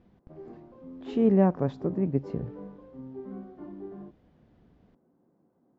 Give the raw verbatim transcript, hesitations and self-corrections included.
Чили Атлас, что двигатель?